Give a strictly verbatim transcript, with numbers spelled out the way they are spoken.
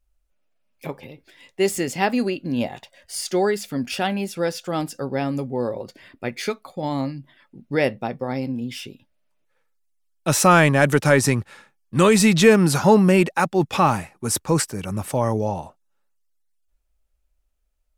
Okay, this is Have You Eaten Yet? Stories from Chinese Restaurants Around the World by Chuk Kwan, read by Brian Nishi. A sign advertising Noisy Jim's homemade apple pie was posted on the far wall.